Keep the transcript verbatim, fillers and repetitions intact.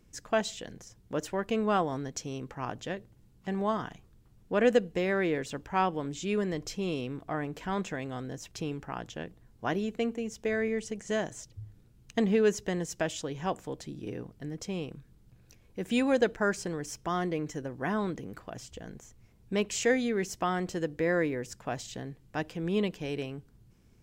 Questions. What's working well on the team project and why? What are the barriers or problems you and the team are encountering on this team project? Why do you think these barriers exist? And who has been especially helpful to you and the team? If you were the person responding to the rounding questions, make sure you respond to the barriers question by communicating